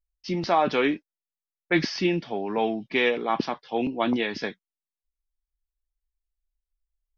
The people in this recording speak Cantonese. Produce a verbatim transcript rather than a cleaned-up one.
尖沙咀碧仙桃路嘅垃圾桶搵野食